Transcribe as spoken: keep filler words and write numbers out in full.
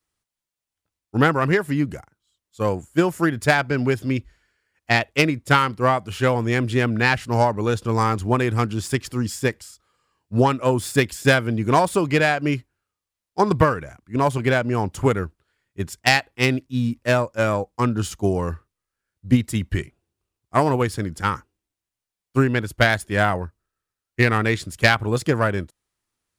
Remember, I'm here for you guys. So feel free to tap in with me at any time throughout the show on the M G M National Harbor listener lines, one eight hundred six three six one oh six seven. You can also get at me on the Bird app. You can also get at me on Twitter. It's at N E L L underscore B T P. I don't want to waste any time. Three minutes past the hour here in our nation's capital. Let's get right into it.